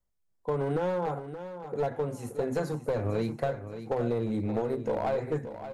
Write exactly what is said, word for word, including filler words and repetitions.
con una, la consistencia súper rica, con el limón y todo. Ay, es que